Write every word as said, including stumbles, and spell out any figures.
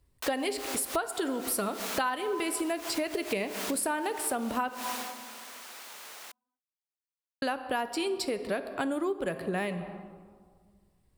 कनिष्क स्पष्ट रूपसँ तारिम बेसिनक क्षेत्रकेँ कुषाणक संभावना प्राचीन क्षेत्रक अनुरूप रखलनि।